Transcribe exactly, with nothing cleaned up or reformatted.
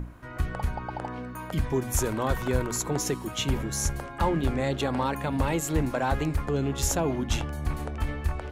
E por dezenove anos consecutivos, a Unimed é a marca mais lembrada em plano de saúde.